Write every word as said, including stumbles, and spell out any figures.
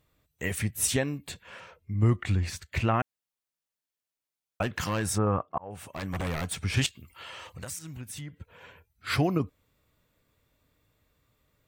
effizient, möglichst klein Schaltkreise auf ein Material zu beschichten. Und das ist im Prinzip schon eine